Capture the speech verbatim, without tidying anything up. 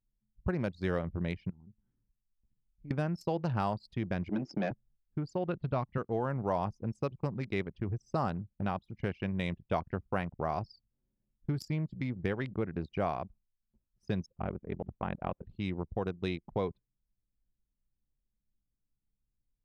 pretty much zero information on. He then sold the house to Benjamin Smith, who sold it to Doctor Orrin Ross and subsequently gave it to his son, an obstetrician named Doctor Frank Ross, who seemed to be very good at his job, since I was able to find out that he reportedly, quote,